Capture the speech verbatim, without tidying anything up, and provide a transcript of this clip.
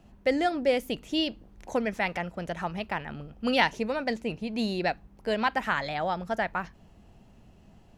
เป็นเรื่องเบสิกที่คนเป็นแฟนกันควรจะทำให้กันอะมึงมึงอย่าคิดว่ามันเป็นสิ่งที่ดีแบบเกินมาตรฐานแล้วอะมึงเข้าใจปะ